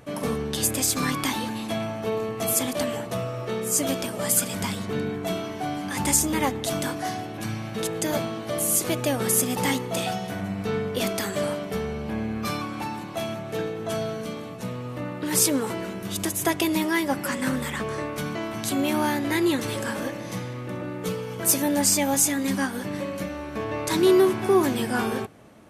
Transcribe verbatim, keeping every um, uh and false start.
こう消してしまいたい、それとも全てを忘れたい。私ならきっときっと全てを忘れたいって言うと思う。もしも一つだけ願いが叶うなら、君は何を願う？自分の幸せを願う？他人の不幸を願う？